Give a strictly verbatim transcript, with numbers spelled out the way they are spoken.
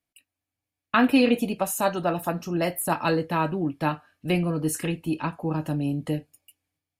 Anche i riti di passaggio dalla fanciullezza all'età adulta vengono descritti accuratamente.